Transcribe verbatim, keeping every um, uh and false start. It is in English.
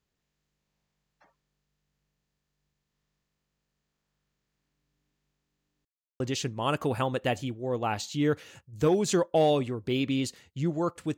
edition monocle helmet that he wore last year. Those are all your babies. You worked with